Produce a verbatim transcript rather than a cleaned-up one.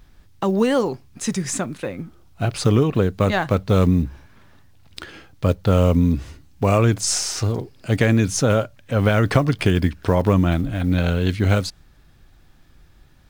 a will to do something. Absolutely, but yeah. but um, but um, well, it's uh, again, it's a, a very complicated problem, and and uh, if you have